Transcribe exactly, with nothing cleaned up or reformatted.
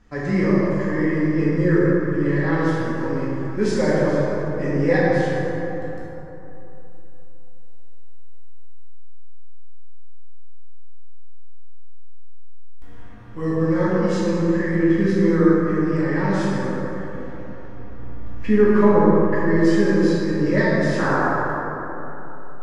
idea of creating a mirror in the atmosphere, only this guy does it in the atmosphere. Where Bernard Eastlund created his mirror in the ionosphere, Peter Koch creates his in the atmosphere.